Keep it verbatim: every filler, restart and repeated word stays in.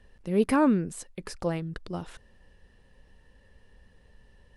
"There he comes!" exclaimed Bluff.